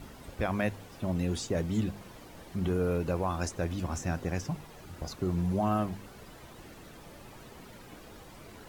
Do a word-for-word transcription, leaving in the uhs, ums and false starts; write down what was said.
permettre, si on est aussi habile, de, d'avoir un reste à vivre assez intéressant. Parce que moins,